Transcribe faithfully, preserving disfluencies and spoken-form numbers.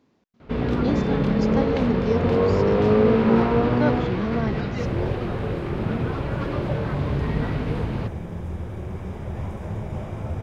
Если они постоянно дерутся, как же наладиться?